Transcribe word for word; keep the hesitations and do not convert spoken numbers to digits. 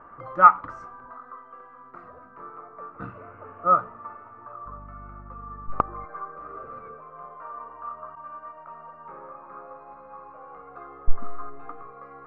Ducks. Ugh.